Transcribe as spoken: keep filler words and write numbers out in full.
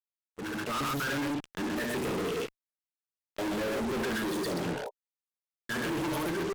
in a transparent and ethical way, and their own system.